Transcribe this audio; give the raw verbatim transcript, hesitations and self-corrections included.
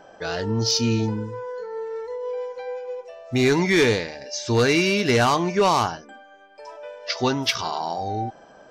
人心。明月随凉院，春潮